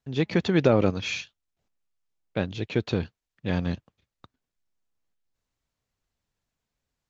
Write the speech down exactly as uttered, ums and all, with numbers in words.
Bence kötü bir davranış. Bence kötü. Yani